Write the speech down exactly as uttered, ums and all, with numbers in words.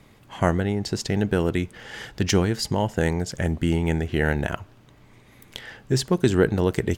harmony and sustainability, the joy of small things, and being in the here and now. This book is written to look at a